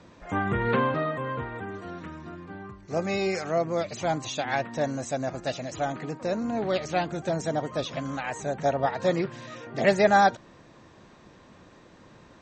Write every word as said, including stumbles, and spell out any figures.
لومي ربع عشرين تشعات سنة خلتاش عشرين كلتن وعشرين كلتن سنة خلتاش عشرة أربعة دحر زينات